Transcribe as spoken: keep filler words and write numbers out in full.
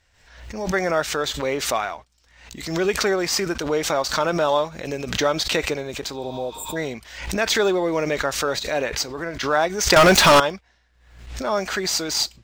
And we'll bring in our first wave file. You can really clearly see that the wave file is kind of mellow, and then the drums kick in and it gets a little more cream. And that's really where we want to make our first edit. So we're going to drag this down in time, and I'll increase this